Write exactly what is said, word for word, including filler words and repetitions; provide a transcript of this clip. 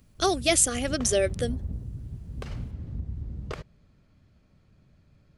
Oh, yes, I have observed them.